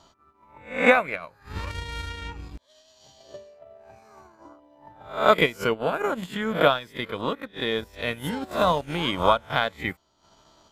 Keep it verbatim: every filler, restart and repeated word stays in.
Yo-yo. Okay, so why don't you guys take a look at this and you tell me what patch you